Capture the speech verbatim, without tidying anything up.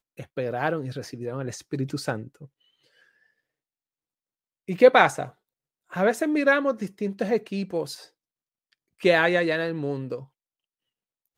esperaron y recibieron el Espíritu Santo. ¿Y qué pasa? A veces miramos distintos equipos que hay allá en el mundo